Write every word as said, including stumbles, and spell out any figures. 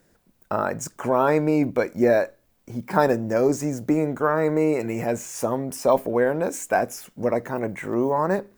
Uh, it's grimy, but yet he kind of knows he's being grimy and he has some self-awareness. That's what I kind of drew on it.